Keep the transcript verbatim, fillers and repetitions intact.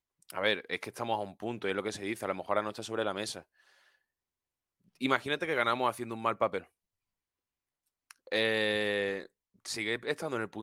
A ver, es que estamos a un punto, y es lo que se dice, a lo mejor ahora no está sobre la mesa. Imagínate que ganamos haciendo un mal papel. Eh, sigue estando en el punto